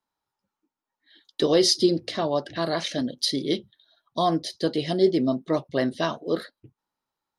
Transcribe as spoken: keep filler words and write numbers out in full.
Does dim cawod arall yn y tŷ, ond dydy hynny ddim yn broblem fawr.